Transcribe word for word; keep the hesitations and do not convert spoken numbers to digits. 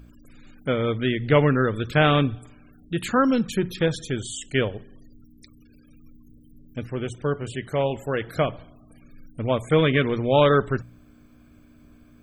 uh, the governor of the town, determined to test his skill. And for this purpose he called for a cup, and while filling it with water,